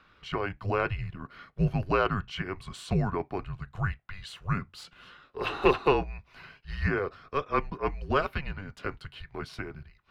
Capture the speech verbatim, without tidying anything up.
giant gladiator while the latter jams a sword up under the great beast's ribs. Um, yeah, I- I'm, I'm laughing in an attempt to keep my sanity.